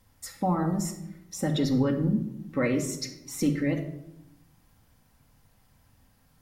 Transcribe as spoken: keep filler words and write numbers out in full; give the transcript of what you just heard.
forms such as wooden, braced, secret,